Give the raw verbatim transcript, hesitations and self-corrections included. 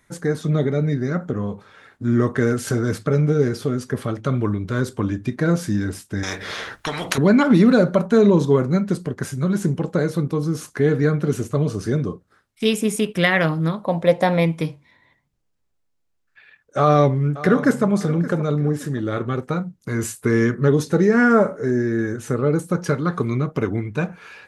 Es que es una gran idea, pero lo que se desprende de eso es que faltan voluntades políticas y este, como que buena vibra de parte de los gobernantes, porque si no les importa eso, entonces, ¿qué diantres estamos haciendo? Sí, sí, sí, claro, ¿no? Completamente. Am, creo que Am, estamos en creo un que estamos, canal muy creo que estamos. similar, Marta. Este, me gustaría eh, cerrar esta charla con una pregunta.